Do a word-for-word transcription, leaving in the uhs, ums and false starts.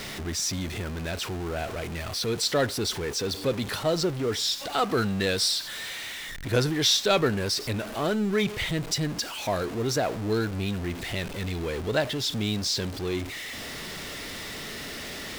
receive him, and that's where we're at right now. So it starts this way. It says, but because of your stubbornness, because of your stubbornness and unrepentant heart. What does that word mean, repent, anyway? Well, that just means simply